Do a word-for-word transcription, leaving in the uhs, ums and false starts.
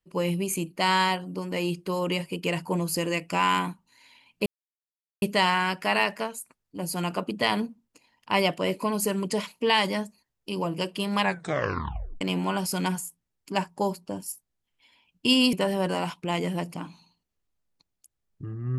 puedes visitar, donde hay historias que quieras conocer de acá. Está Caracas, la zona capital. Allá puedes conocer muchas playas, igual que aquí en Maracay. Tenemos las zonas, las costas y visitas de verdad las playas de acá. Mm.